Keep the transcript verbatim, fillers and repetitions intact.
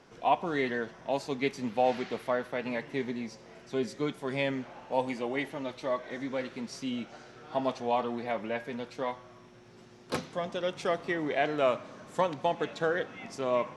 Operator also gets involved with the firefighting activities, so it's good for him while he's away from the truck. Everybody can see how much water we have left in the truck. Front of the truck here, we added a front bumper turret. It's a